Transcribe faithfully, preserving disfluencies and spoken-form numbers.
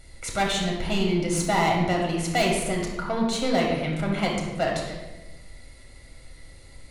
expression of pain and despair in Beverly's face sent a cold chill over him from head to foot.